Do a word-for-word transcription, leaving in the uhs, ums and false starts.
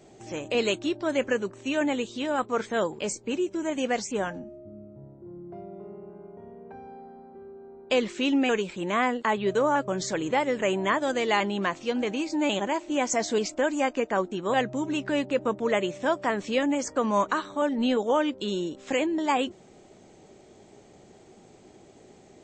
C. El equipo de producción eligió a Porzou, espíritu de diversión. El filme original ayudó a consolidar el reinado de la animación de Disney gracias a su historia que cautivó al público y que popularizó canciones como A Whole New World y Friend Like.